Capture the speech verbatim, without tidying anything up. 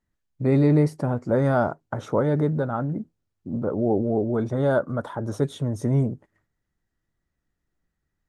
بلاي ليست هتلاقيها عشوائية جدا عندي، ب- و- و- واللي هي ما اتحدثتش من سنين.